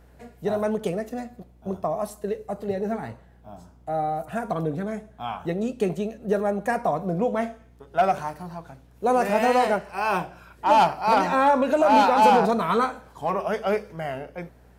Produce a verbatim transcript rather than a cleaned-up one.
เยอรมันมึงเก่งนักใช่ไหมมึงต่อออสเตรเลียออสเตรเลียนี่เท่าไหร่ห้าต่อหนึ่งใช่ไหมอย่างนี้เก่งจริงเยอรมันกล้าต่อหนึ่งลูกไหมแล้วราคาเท่าเท่ากันแล้วราคาเท่าเท่ากันอ่าอ่ามันก็เริ่มมีความสนุกสนานละขอเอ้ยเอ้ยแหม